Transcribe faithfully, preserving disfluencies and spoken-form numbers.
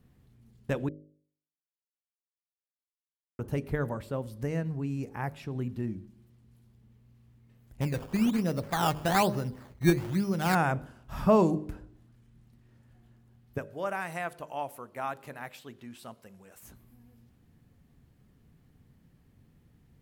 that we to take care of ourselves than we actually do. And the feeding of the five thousand gives you and I hope that what I have to offer, God can actually do something with.